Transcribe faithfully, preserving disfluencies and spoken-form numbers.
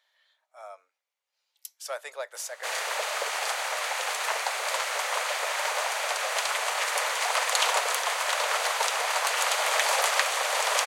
Um, so I think like the second.